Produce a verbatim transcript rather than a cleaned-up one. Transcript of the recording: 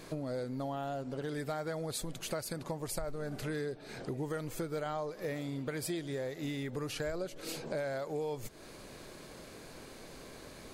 Não há, na realidade é um assunto que está sendo conversado entre o Governo Federal em Brasília e Bruxelas. Houve